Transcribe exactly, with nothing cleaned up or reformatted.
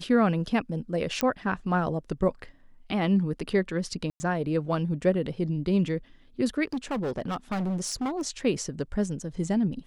Huron encampment lay a short half-mile up the brook, and, with the characteristic anxiety of one who dreaded a hidden danger, he was greatly troubled at not finding the smallest trace of the presence of his enemy.